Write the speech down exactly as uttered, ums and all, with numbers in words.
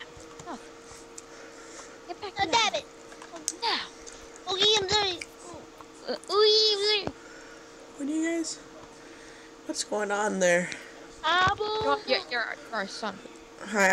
Oh. Get back to oh, damn it. Oh, no. Okay, I'm sorry. Uh, what are you guys? What's going on there? You're, you're, you're our son. Hi.